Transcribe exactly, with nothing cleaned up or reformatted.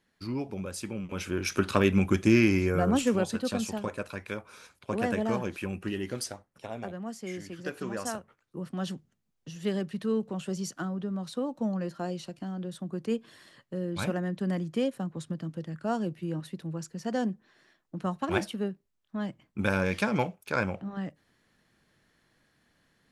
Jour, bon bah c'est bon, moi je, vais- je peux le travailler de mon côté et Bah, euh, moi, je le souvent vois ça plutôt tient comme sur ça. trois quatre accords, trois Ouais, quatre voilà. accords et puis on peut y aller comme ça, Ah carrément. ben moi, Je c'est suis c'est tout à fait exactement ouvert à ça. ça. Ouf, Moi, je, je verrais plutôt qu'on choisisse un ou deux morceaux, qu'on les travaille chacun de son côté euh, sur Ouais, la même tonalité, enfin qu'on se mette un peu d'accord, et puis ensuite on voit ce que ça donne. On peut en reparler si ouais, tu veux. Ouais, bah carrément, carrément. ouais.